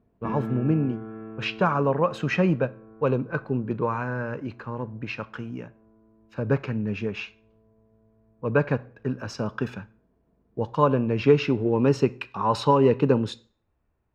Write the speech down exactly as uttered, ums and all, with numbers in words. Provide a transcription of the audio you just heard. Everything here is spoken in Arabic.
العظم مني واشتعل الرأس شيبة ولم أكن بدعائك رب شقيا. فبكى النجاشي وبكت الأساقفة، وقال النجاشي وهو ماسك عصاية كده